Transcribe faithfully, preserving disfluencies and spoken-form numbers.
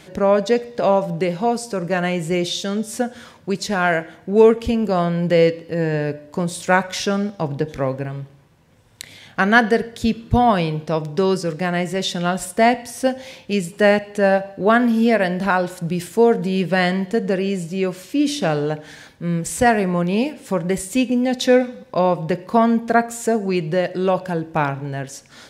project of the host organizations which are working on the uh, construction of the program. Another key point of those organizational steps is that uh, one year and a half before the event, there is the official um, ceremony for the signature of the contracts with the local partners.